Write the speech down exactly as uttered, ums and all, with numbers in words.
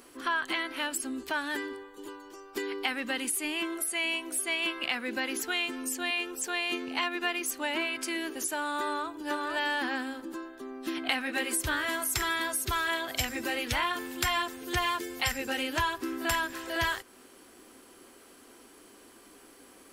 ha and have some fun. Everybody sing, sing, sing. Everybody swing, swing, swing. Everybody sway to the song of love. Everybody smile, smile, smile. Everybody laugh, laugh, laugh. Everybody laugh, laugh, laugh.